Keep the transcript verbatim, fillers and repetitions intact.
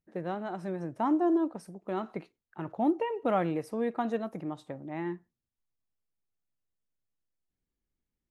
で、だんだん、あ、すみません。だんだんなんかすごくなってき、あの、コンテンポラリーでそういう感じになってきましたよね。